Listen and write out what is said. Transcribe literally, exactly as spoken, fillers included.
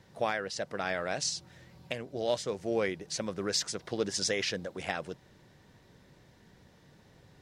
acquire a separate I R S, and will also avoid some of the risks of politicization that we have with